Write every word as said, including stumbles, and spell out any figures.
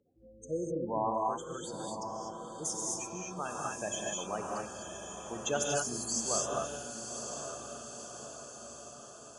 Taylor Law First Person. This is a true crime confession of a light life, where justice moves slow.